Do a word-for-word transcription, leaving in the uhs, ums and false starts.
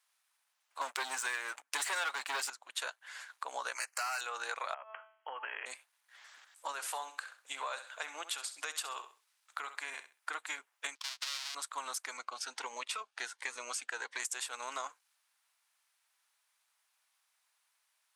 Como pelis de, del género que quieras escuchar, como de metal o de rap o de o de funk, igual, hay muchos. De hecho, creo que creo que unos con los que me concentro mucho, que es, que es de música de PlayStation uno.